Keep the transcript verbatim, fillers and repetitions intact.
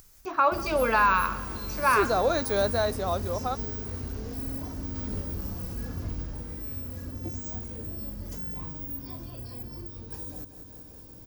好久了，是吧？是的，我也觉得在一起好久，好像。